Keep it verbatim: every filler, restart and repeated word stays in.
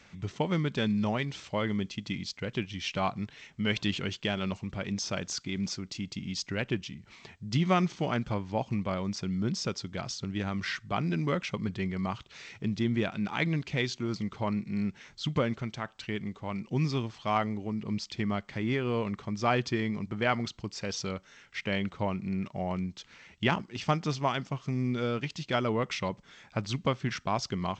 Bevor wir mit der neuen Folge mit T T E Strategy starten, möchte ich euch gerne noch ein paar Insights geben zu T T E Strategy. Die waren vor ein paar Wochen bei uns in Münster zu Gast und wir haben einen spannenden Workshop mit denen gemacht, in dem wir einen eigenen Case lösen konnten, super in Kontakt treten konnten, unsere Fragen rund ums Thema Karriere und Consulting und Bewerbungsprozesse stellen konnten. Und ja, ich fand, das war einfach ein äh, richtig geiler Workshop, hat super viel Spaß gemacht